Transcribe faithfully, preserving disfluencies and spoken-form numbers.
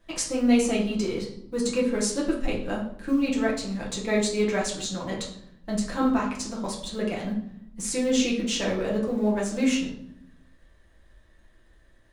Next thing they say he did was to give her a slip of paper, coolly directing her to go to the address written on it, and to come back to the hospital again as soon as she could show a little more resolution.